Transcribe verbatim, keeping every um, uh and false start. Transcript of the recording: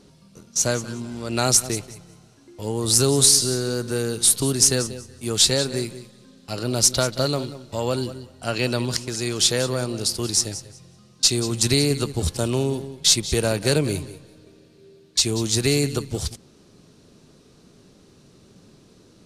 صاحب ناست دی او زه اوس د ستوري صاحب یو شعر دی هغه نه سټارټ علم اول هغې نه مخکې زه یو شعر وایم د ستوري صاحب چې حجرې د پښتنو شي پیرا ګرمې چې حجرې د پښتنو